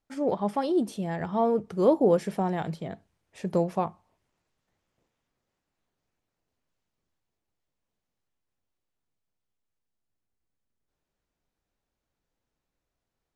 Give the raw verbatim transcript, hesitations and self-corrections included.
十五号放一天，然后德国是放两天，是都放。